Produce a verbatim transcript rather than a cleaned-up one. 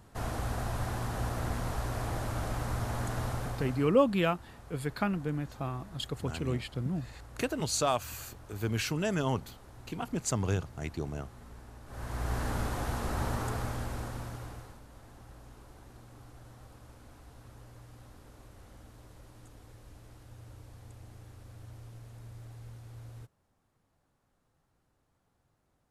את האידיאולוגיה, וכאן באמת ההשקפות שלו השתנו. קטע נוסף ומשונה מאוד, כמעט מצמרר, הייתי אומר.